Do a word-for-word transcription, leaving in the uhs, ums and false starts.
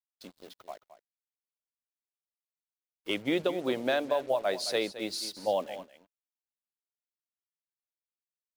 Jesus Christ. If you don't remember what I said this morning,